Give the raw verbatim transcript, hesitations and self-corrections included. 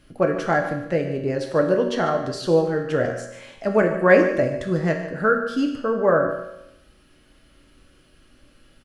what a trifling thing it is for a little child to soil her dress. And what a great thing to have her keep her word.